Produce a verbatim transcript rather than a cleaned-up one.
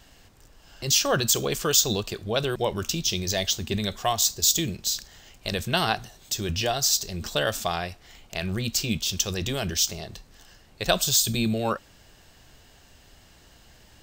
In short, it's a way for us to look at whether what we're teaching is actually getting across to the students, and if not, to adjust and clarify and reteach until they do understand. It helps us to be more